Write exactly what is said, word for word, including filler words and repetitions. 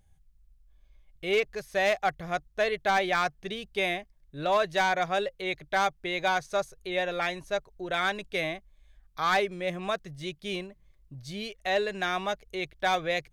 एक सए अठहत्तरिटा यात्रीकेँ लऽ जा रहल एकटा पेगासस एयरलाइनक उड़ानकेँ आइ मेहमत जीकिन जी.एल. नामक एकटा व्यक्ति